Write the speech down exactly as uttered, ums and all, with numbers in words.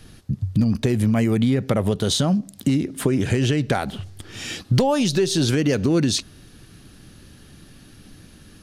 não teve maioria para a votação e foi rejeitado. Dois desses vereadores